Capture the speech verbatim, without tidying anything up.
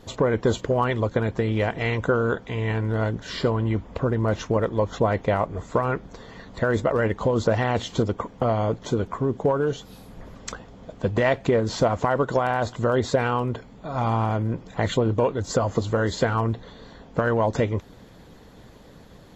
spread at this point, looking at the uh, anchor and uh, showing you pretty much what it looks like out in the front. Terry's about ready to close the hatch to the uh, to the crew quarters. The deck is uh, fiberglass, very sound. Um, actually, the boat itself was very sound, very well taken.